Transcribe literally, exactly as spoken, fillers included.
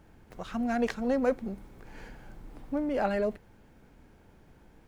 ทำงานอีกครั้งได้ไหมผมไม่มีอะไรแล้ว